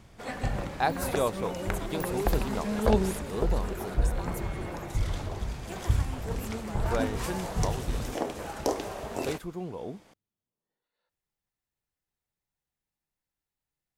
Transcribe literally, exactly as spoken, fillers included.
X 教授已经从自己脑中得到了自己的名字，转身逃离，飞出钟楼。